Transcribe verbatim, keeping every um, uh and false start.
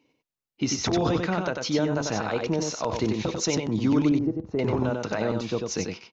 Historiker datieren das Ereignis auf den vierzehnten Juli siebzehnhundertdreiundvierzig.